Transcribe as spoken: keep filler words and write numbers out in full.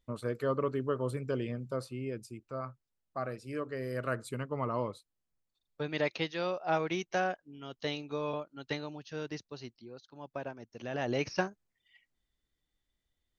No sé qué otro tipo de cosa inteligente así exista parecido que reaccione como la voz. Pues mira que yo ahorita no tengo, no tengo muchos dispositivos como para meterle a la Alexa,